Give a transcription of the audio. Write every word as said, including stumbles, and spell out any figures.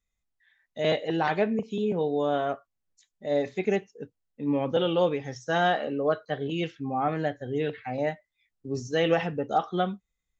آه، اللي عجبني فيه هو آه، فكرة المعضلة اللي هو بيحسها، اللي هو التغيير في المعاملة، تغيير الحياة، وإزاي الواحد بيتأقلم